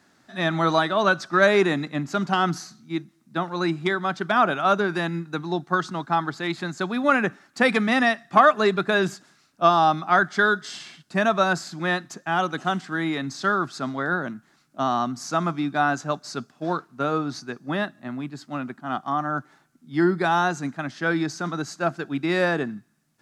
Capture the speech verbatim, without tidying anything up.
And we're like, oh, that's great. And, and sometimes you don't really hear much about it other than the little personal conversation. So we wanted to take a minute, partly because um, our church, ten of us went out of the country and served somewhere. And um, some of you guys helped support those that went. And we just wanted to kind of honor you guys and kind of show you some of the stuff that we did. And